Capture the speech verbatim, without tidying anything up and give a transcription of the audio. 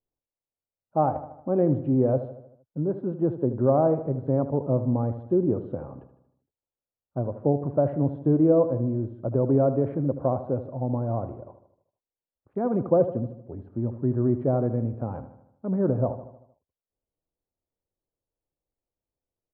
Hi, my name's G S, and this is just a dry example of my studio sound. I have a full professional studio and use Adobe Audition to process all my audio. If you have any questions, please feel free to reach out at any time. I'm here to help.